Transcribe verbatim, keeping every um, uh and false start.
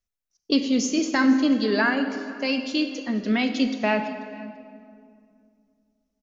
If you see something you like, take it and make it better.